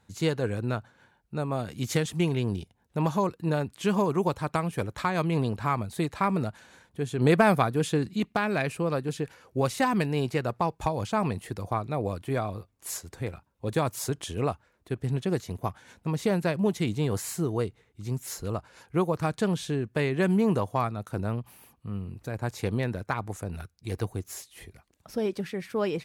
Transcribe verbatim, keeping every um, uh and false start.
界的人呢，那么以前是命令你，那么后呢之后如果他当选了，他要命令他们，所以他们呢就是没办法，就是一般来说呢，就是我下面那一届的跑跑我上面去的话，那我就要辞退了，我就要辞职了，就变成这个情况。那么现在目前已经有四位已经辞了，如果他正式被任命的话呢，可能嗯，在他前面的大部分呢也都会辞去的。所以就是说也